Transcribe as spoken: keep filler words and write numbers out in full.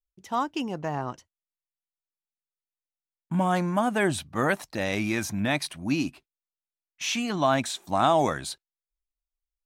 talking about? My mother's birthday is next week. She likes flowers.